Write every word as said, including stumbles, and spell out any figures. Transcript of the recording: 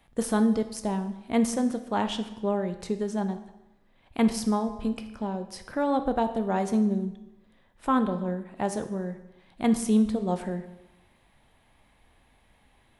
The sun dips down and sends a flash of glory to the zenith, and small pink clouds curl up about the rising moon, fondle her, as it were, and seem to love her.